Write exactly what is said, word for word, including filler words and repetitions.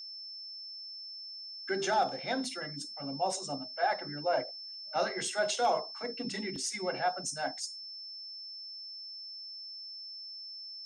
Good job. The hamstrings are the muscles on the back of your leg. Now that you're stretched out, click continue to see what happens next.